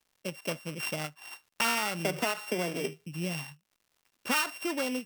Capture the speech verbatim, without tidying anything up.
It's good for the show. Um, so props to Wendy. Yeah. Props to Wendy